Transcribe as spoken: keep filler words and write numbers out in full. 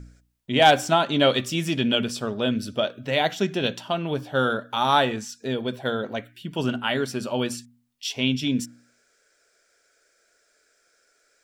Yeah, it's not, you know, it's easy to notice her limbs, but they actually did a ton with her eyes, uh, with her, like, pupils and irises always changing